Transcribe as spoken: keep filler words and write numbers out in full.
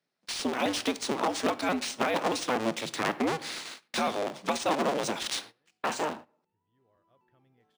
Zum Einstieg, zum Auflockern zwei Auswahlmöglichkeiten. Karo, Wasser oder O-Saft? Wasser.